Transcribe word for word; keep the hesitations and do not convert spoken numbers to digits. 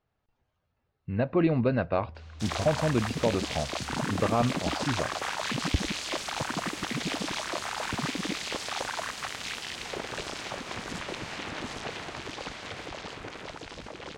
Napoléon Bonaparte ou trente ans de l'histoire de France, drame en six actes.